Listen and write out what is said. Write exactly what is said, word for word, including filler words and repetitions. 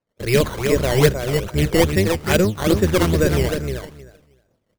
Rioja, Tierra, Tierra, dos mil trece, Aro, Luces de la Modernidad.